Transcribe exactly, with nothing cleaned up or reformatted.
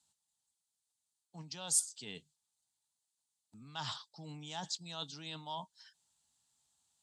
اونجاست که محکومیت میاد روی ما